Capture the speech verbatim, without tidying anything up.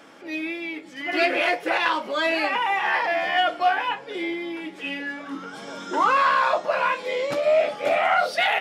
Need you. Give me a towel, please. Yeah, but I need you. Whoa, but I need you. Shit.